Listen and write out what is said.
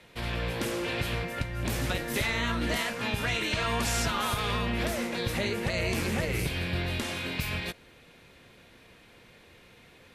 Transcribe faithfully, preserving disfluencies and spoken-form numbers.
But damn that radio song. Hey, hey, hey, hey.